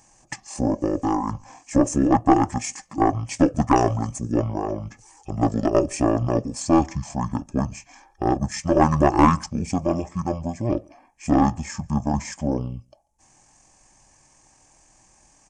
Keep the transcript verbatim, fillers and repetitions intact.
for a barbarian. So I thought I'd better just um, stop the gambling for one round and level that up. So I've now got thirty-three hit points, uh, which is not only my age, but also my lucky number as well. So this should be a very strong